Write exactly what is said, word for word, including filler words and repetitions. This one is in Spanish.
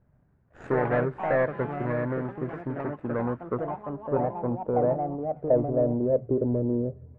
Se está aproximadamente cinco kilómetros de la frontera Tailandia-Birmania.